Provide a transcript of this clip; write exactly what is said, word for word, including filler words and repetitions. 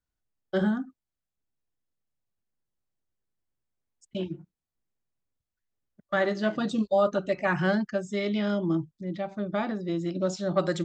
Aham, sim. O marido já foi de moto até Carrancas e ele ama. Ele já foi várias vezes. Ele gosta de rodar de